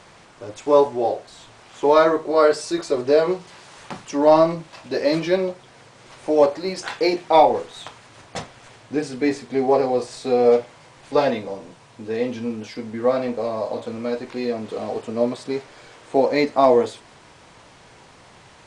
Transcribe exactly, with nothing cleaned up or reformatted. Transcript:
uh, twelve volts. So I require six of them to run the engine for at least eight hours. This is basically what I was uh, planning on. The engine should be running uh, automatically and uh, autonomously for eight hours.